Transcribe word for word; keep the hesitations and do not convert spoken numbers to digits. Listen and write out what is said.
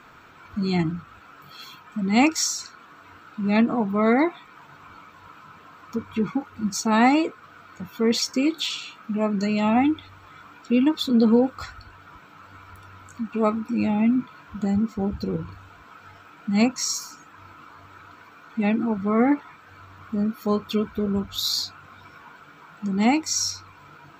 Ayan. The next, yarn over, put your hook inside the first stitch, grab the yarn, three loops on the hook, grab the yarn, then pull through. Next, yarn over, then pull through two loops. The next,